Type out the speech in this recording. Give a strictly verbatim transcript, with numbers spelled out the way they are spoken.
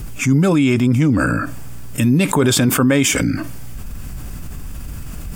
humiliating humor, iniquitous information,